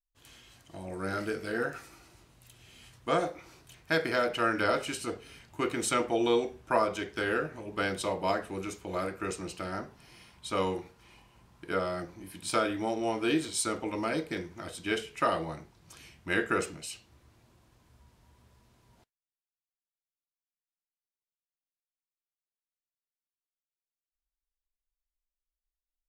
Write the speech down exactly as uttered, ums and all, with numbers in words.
all around it there. But happy how it turned out. It's just a quick and simple little project there. Old bandsaw box we'll just pull out at Christmas time. So uh, if you decide you want one of these, it's simple to make, and I suggest you try one. Merry Christmas.